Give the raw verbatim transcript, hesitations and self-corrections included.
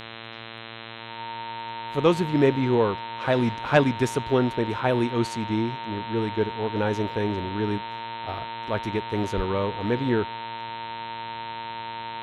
For those of you maybe who are highly highly disciplined, maybe highly O C D, and you're really good at organizing things and you really uh, like to get things in a row, or maybe you're